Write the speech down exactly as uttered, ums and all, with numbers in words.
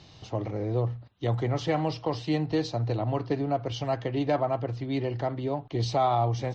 a su alrededor. Y aunque no seamos conscientes, ante la muerte de una persona querida van a percibir el cambio que esa ausencia